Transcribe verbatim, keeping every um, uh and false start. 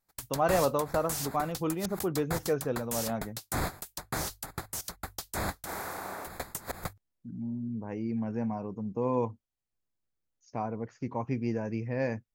तुम्हारे यहाँ बताओ, सारा दुकानें खुल रही हैं, सब कुछ बिजनेस कैसे चल रहे हैं तुम्हारे यहाँ के? हम्म, भाई मजे मारो तुम तो। स्टारबक्स की कॉफी पी जा रही है।